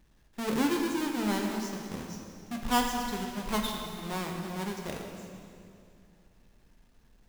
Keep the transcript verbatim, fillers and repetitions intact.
The urgency of the man who suffers, who passes to the compassion of the man who meditates.